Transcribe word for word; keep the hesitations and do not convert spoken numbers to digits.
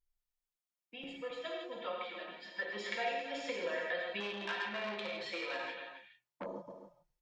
These were simple documents that described the sailor as being an American sailor.